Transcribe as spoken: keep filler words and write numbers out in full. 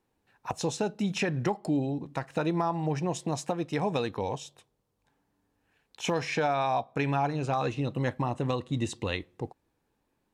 A co se týče doku, tak tady mám možnost nastavit jeho velikost, což primárně záleží na tom, jak máte velký displej.